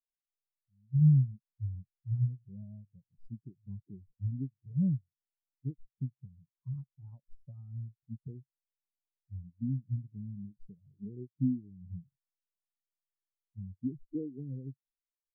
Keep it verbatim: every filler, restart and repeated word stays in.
Mm, and I'm glad that the secret bunker is underground. It's freaking hot outside, people, and being underground makes it a little cooler in here. And if you're still one of those